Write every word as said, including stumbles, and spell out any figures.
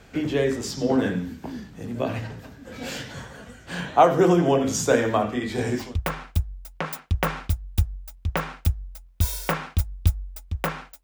P Js this morning. Anybody? I really wanted to stay in my P Js.